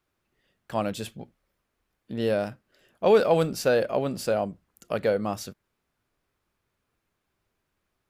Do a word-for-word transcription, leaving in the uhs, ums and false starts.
kind of just, yeah. I, w I wouldn't say, I wouldn't say I'm, I go massive.